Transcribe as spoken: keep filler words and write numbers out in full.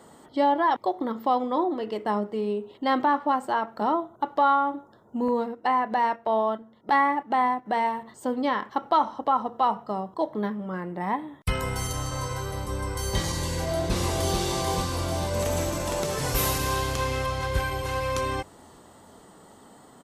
giờ ra cúc nặng phong nó mấy cái tàu thì nam ba khoa sạp có ấp bong mùa ba ba pon ba ba ba sâu nhả hấp bò hấp bò hấp bò có cúc nặng màn đá